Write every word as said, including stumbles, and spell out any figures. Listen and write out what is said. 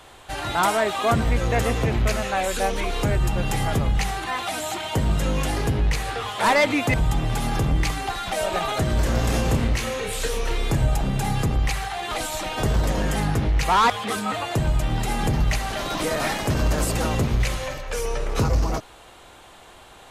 না ভাই কনফিগটা ডেসক্রিপশনে নাই, ওটা আমি করে দিতেছি খালো। আরে দিতে ভাই